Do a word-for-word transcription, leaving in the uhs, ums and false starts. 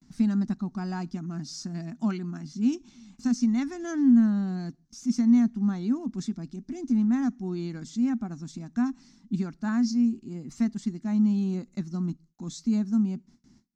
αφήναμε τα κοκαλάκια μας ε, όλοι μαζί. Θα συνέβαιναν ε, στις εννέα του Μαΐου, όπως είπα και πριν, την ημέρα που η Ρωσία παραδοσιακά γιορτάζει, ε, φέτος ειδικά είναι η εβδομηκοστή έβδομη